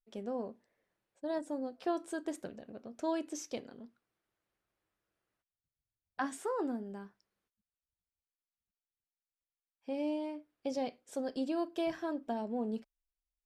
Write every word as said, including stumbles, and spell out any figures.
けど、それはその共通テストみたいなこと？統一試験なの？あ、そうなんだ。へえ。え、じゃあ、その医療系ハンターもに